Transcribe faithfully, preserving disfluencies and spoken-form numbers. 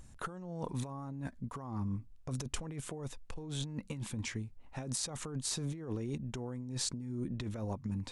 Colonel von Gramm of the twenty-fourth Posen Infantry had suffered severely during this new development.